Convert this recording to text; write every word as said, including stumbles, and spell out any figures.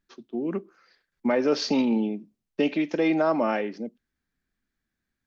futuro, mas assim, tem que treinar mais, né?